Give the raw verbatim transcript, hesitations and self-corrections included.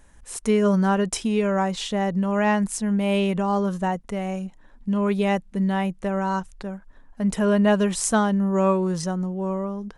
Still not a tear I shed, nor answer made all of that day, nor yet the night thereafter, until another sun rose on the world.